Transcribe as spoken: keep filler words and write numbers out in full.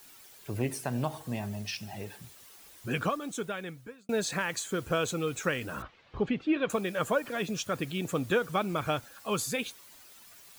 Du willst dann noch mehr Menschen helfen. Willkommen zu deinem Business Hacks für Personal Trainer. Profitiere von den erfolgreichen Strategien von Dirk Wannmacher aus sechzig...